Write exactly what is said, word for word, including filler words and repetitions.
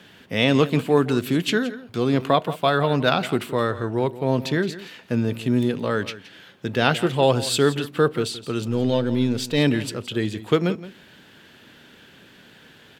And looking forward to the future, building a proper fire hall in Dashwood for our heroic volunteers and the community at large. The Dashwood Hall has served its purpose, but is no longer meeting the standards of today's equipment,